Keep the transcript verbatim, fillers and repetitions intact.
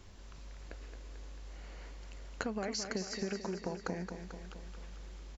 Ковальская сверхглубокая.